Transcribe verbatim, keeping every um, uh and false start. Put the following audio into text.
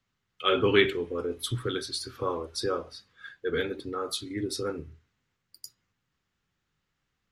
Alboreto war der zuverlässigste Fahrer des Jahres, er beendete nahezu jedes Rennen.